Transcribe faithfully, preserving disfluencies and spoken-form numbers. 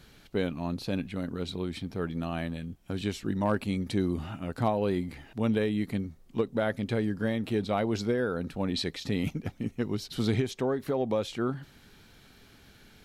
spent on Senate Joint Resolution thirty-nine. And I was just remarking to a colleague, one day you can look back and tell your grandkids, I was there in twenty sixteen. I mean, it was, this was a historic filibuster.